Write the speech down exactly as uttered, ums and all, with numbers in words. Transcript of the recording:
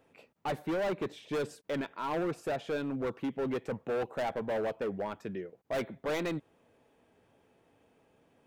I feel like it's just an hour session where people get to bull crap about what they want to do. Like, Brandon...